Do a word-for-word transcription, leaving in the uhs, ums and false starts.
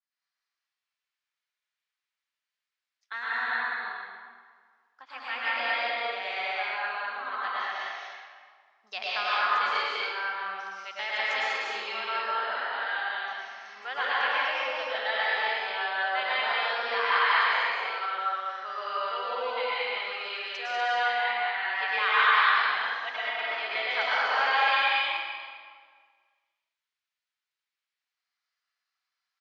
À, có thang máy kế bên, dạ, ờ, đúng rồi, tại dạ có chứ, ờ, người ta phải xây dựng nhiều hơn nữa, ờ, với lại cái cái khu du lịch ở đây thì, ờ, nó đầu tư hiện đại á chị, ờ, vừa vui nè, vừa nhiều chơi nè, mà hiện đại nữa, ở đây mình thì nên thử á.